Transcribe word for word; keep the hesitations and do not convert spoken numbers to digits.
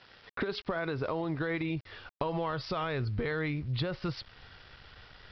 Chris Pratt as Owen Grady. Omar Sy as Barry. Justice